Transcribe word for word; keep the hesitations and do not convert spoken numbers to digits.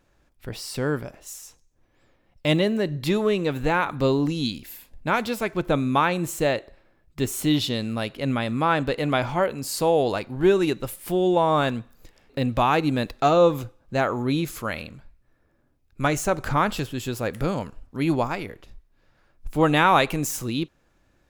for service. And in the doing of that belief, not just like with the mindset decision, like in my mind, but in my heart and soul, like really at the full on embodiment of that reframe, my subconscious was just like, boom, rewired. For now I can sleep